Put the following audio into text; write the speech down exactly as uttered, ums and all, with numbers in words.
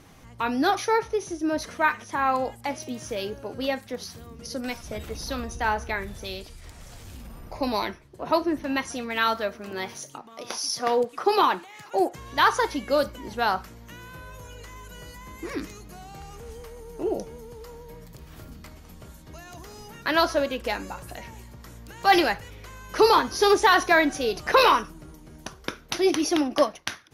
I'm not sure if this is the most cracked out S B C, but we have just submitted the Summon Stars Guaranteed. Come on. We're hoping for Messi and Ronaldo from this. Oh, it's so... Come on. Oh, that's actually good as well. Hmm. Ooh. And also we did get Mbappe. But anyway, come on. Summon Stars Guaranteed. Come on. Please be someone good.